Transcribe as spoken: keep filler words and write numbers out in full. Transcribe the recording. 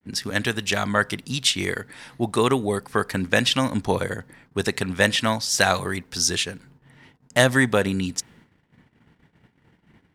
who enter the job market each year will go to work for a conventional employer with a conventional salaried position. Everybody needs